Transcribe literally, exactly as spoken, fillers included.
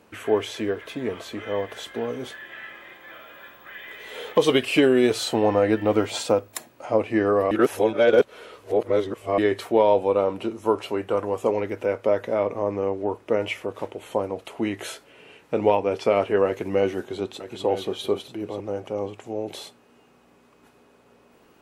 before C R T and see how it displays. Also be curious when I get another set out here. Uh, V A twelve, what I'm virtually done with. I want to get that back out on the workbench for a couple final tweaks. And while that's out here, I can measure because it's, it's also supposed to be about nine thousand volts.